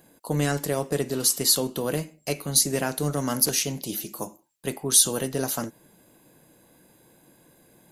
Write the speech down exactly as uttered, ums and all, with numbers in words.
Come altre opere dello stesso autore, è considerato un romanzo scientifico, precursore della fantascienza.